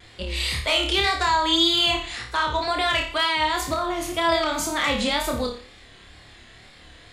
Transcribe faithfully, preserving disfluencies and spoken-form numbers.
Thank you Natalie. Kalau aku mau denger request, boleh sekali langsung aja sebut